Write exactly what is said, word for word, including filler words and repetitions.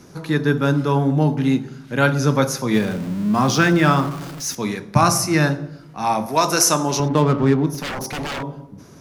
kiedy będą mogli realizować swoje marzenia, swoje pasje, a władze samorządowe województwa łódzkiego